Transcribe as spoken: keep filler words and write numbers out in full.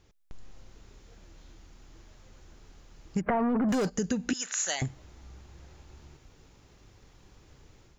Это анекдот, ты тупица.